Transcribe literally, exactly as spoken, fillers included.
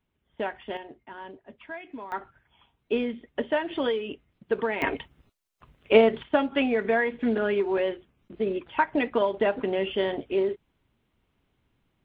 section, and a trademark is essentially the brand. It's something you're very familiar with. The technical definition is